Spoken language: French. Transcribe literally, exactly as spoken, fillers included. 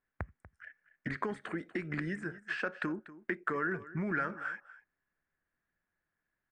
Il construit églises, châteaux, écoles, moulins.